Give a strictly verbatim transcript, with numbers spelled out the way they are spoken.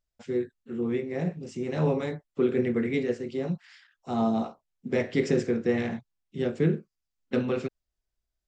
फिर रोइंग है, मशीन है, वो हमें पुल करनी पड़ेगी, जैसे कि हम बैक की एक्सरसाइज करते हैं या फिर डंबल